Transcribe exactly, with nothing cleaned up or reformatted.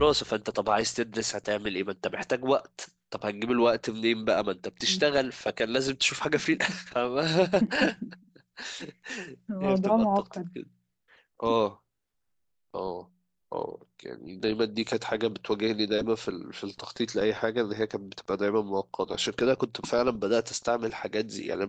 دراسة، فانت طب عايز تدرس هتعمل ايه؟ ما انت محتاج وقت، طب هتجيب الوقت منين بقى؟ ما انت بتشتغل، فكان لازم تشوف حاجة فيه. فاهمة؟ هي الموضوع بتبقى التخطيط معقد. كده. اه اه اه يعني دايما دي كانت حاجة بتواجهني دايما في ال- في التخطيط لأي حاجة، إن هي كانت بتبقى دايما معقدة. عشان كده كنت فعلا بدأت أستعمل حاجات زي يعني